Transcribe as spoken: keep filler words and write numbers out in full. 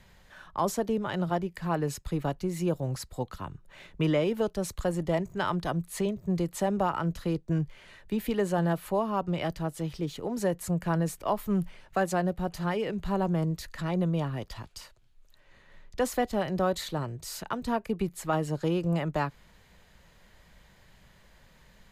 Außerdem ein radikales Privatisierungsprogramm. Milei wird das Präsidentenamt am zehnten Dezember antreten. Wie viele seiner Vorhaben er tatsächlich umsetzen kann, ist offen, weil seine Partei im Parlament keine Mehrheit hat. Das Wetter in Deutschland. Am Tag gebietsweise Regen im Berg.